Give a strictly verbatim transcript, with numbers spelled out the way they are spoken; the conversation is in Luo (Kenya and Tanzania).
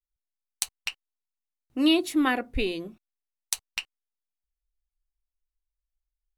Ng'ich mar piny